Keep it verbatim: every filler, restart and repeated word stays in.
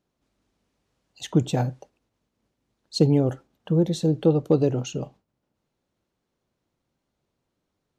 Escuchad. Señor, tú eres el Todopoderoso.